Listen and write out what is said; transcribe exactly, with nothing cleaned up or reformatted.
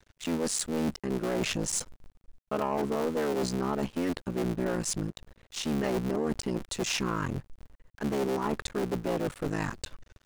She was sweet and gracious, but although there was not a hint of embarrassment, she made no attempt to shine, and they liked her the better for that.